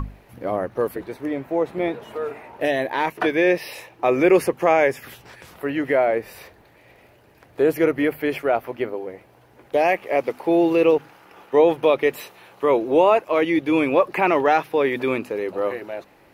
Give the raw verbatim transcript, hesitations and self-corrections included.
All right, perfect. Just reinforcement. Yes, sir. And after this, a little surprise for you guys. There's gonna be a fish raffle giveaway. Back at the cool little Grove Buckets. Bro, what are you doing? What kind of raffle are you doing today, bro? Okay, man.